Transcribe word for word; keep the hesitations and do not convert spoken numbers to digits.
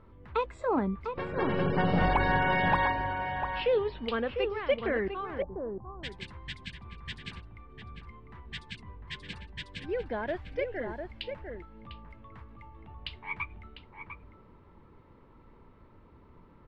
Excellent, excellent. Choose one of the stickers. You got a sticker. You got a sticker.